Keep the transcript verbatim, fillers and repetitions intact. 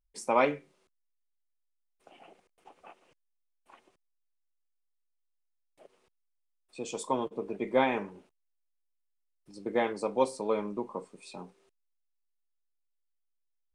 Вставай. Все, сейчас в комнату добегаем. Забегаем за босса, ловим духов и все.